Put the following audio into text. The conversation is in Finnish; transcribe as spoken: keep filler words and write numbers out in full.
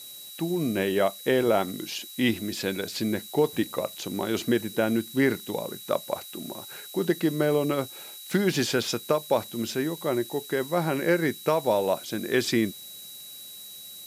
tunne ja elämys ihmiselle sinne kotikatsomaan, jos mietitään nyt virtuaalitapahtumaa. Kuitenkin meillä on fyysisessä tapahtumissa jokainen kokee vähän eri tavalla sen esiin